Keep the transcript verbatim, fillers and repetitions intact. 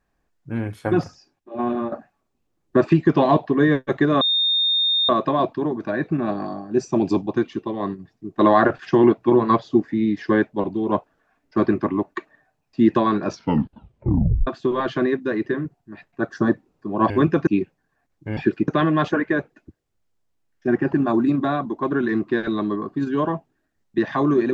امم فهمت. بس آه، ففي قطاعات طوليه كده تبع الطرق بتاعتنا لسه ما اتظبطتش طبعا. انت لو عارف شغل الطرق نفسه في شويه بردوره، شويه انترلوك، في طبعا الاسفلت نفسه بقى عشان يبدا يتم محتاج شويه مراحل امم وانت بتكتير. امم الشركات تتعامل مع شركات شركات المقاولين بقى بقدر الامكان لما بيبقى في زياره بيحاولوا